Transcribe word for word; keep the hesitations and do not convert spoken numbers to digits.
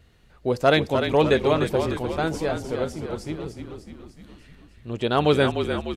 o estar en control de todas nuestras circunstancias, pero es imposible. Nos llenamos de